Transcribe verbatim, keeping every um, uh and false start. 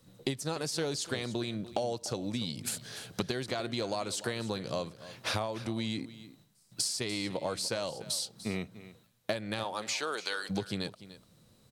it's not necessarily scrambling all to leave, but there's got to be a lot of scrambling of how do we save ourselves. Mm. And now I'm sure they're looking at